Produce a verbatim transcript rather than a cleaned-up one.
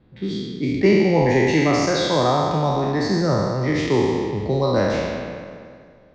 e tem como objetivo assessorar o tomador de decisão, um gestor, um comandante.